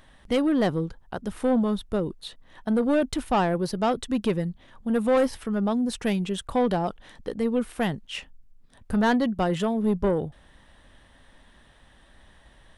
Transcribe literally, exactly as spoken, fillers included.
They were levelled at the foremost boats, and the word to fire was about to be given when a voice from among the strangers called out that they were French, commanded by Jean Ribault.